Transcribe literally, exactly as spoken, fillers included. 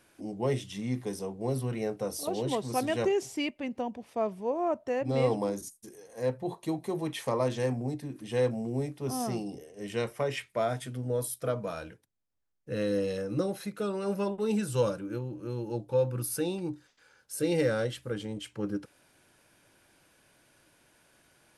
algumas dicas, algumas Oxe, orientações que moço, só você me já. antecipa então, por favor, até Não, mesmo. mas é porque o que eu vou te falar já é muito, já é muito Ah, assim, já faz parte do nosso trabalho. É, não fica, não é um valor irrisório. Eu, eu, eu cobro cem cem reais para a gente poder